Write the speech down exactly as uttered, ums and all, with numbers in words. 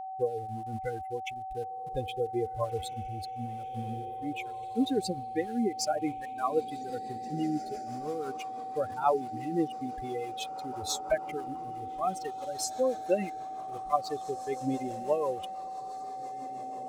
role, and I'm very fortunate to potentially be a part of some things coming up in the near future. Those are some very exciting technologies that are continuing to emerge for how we manage B P H through the spectrum of the prostate, but I still think for the prostates with big, medium, low,